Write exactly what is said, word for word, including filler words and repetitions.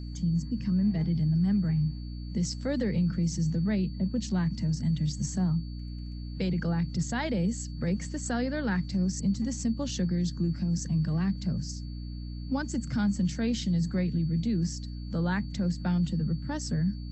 proteins become embedded in the membrane. This further increases the rate at which lactose enters the cell. Beta-galactosidase breaks the cellular lactose into the simple sugars glucose and galactose. Once its concentration is greatly reduced, the lactose bound to the repressor